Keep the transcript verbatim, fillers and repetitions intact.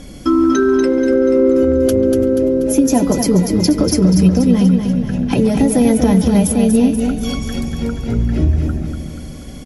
Xin chào cậu chủ, chúc cậu chủ một ngày tốt lành. Hãy nhớ thắt dây an toàn khi lái xe nhé.